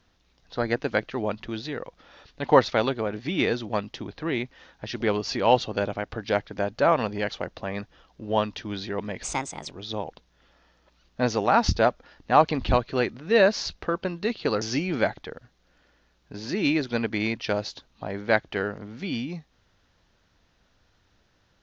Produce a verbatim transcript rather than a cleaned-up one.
So I get the vector one, two, zero. And of course, if I look at what v is, one, two, three, I should be able to see also that if I projected that down on the xy plane, one, two, zero makes sense as a result. And as the last step, now I can calculate this perpendicular z vector. Z is going to be just my vector v